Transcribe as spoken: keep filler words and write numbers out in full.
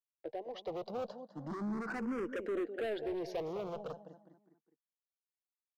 Потому что вот-вот длинный выходной, который каждый, несомненно, предпринимает.